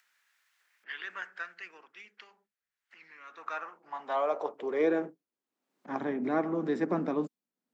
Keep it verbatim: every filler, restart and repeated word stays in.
Él es bastante gordito y me va a tocar mandar a la costurera, arreglarlo de ese pantalón.